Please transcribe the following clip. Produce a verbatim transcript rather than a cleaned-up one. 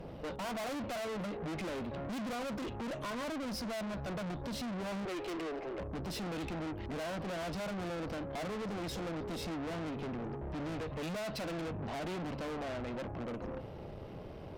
ആ വളവിത്തറകളുടെ വീട്ടിലായിരിക്കും. ഈ ഗ്രാമത്തിൽ ഒരു ആറ് വയസ്സുകാരന് തന്റെ മുത്തശ്ശി വിവാഹം കഴിക്കേണ്ടി വന്നിട്ടുണ്ട്. മുത്തശ്ശി മരിക്കുമ്പോൾ ഗ്രാമത്തിലെ ആചാരം നിലനിർത്താൻ അറുപത് വയസ്സുള്ള മുത്തശ്ശി വിവാഹം കഴിക്കേണ്ടി വന്നു. പിന്നീട് എല്ലാ ചടങ്ങിലും ഭാര്യയും ഭർത്താവുമായാണ് ഇവർ പങ്കെടുക്കുന്നത്.